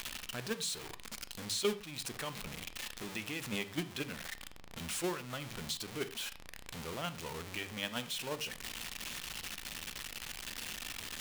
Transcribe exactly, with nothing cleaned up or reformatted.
I did so, and so pleased the company that they gave me a good dinner, and four and ninepence to boot, and the landlord gave me a night's lodging.